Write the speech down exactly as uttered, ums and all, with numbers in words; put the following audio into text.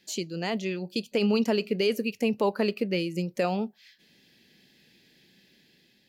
né? De o que, que tem muita liquidez, o que, que tem pouca liquidez. Então,